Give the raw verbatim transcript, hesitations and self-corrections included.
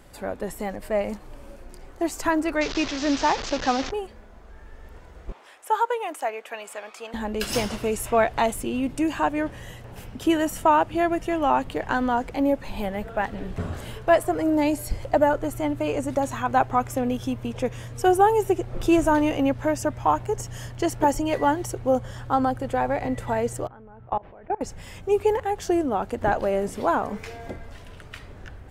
throughout the Santa Fe. There's tons of great features inside, so come with me. So hopping inside your twenty seventeen Hyundai Santa Fe Sport S E, you do have your keyless fob here with your lock, your unlock, and your panic button. But something nice about the Santa Fe is it does have that proximity key feature. So as long as the key is on you in your purse or pockets, just pressing it once will unlock the driver and twice will unlock all four doors. And you can actually lock it that way as well.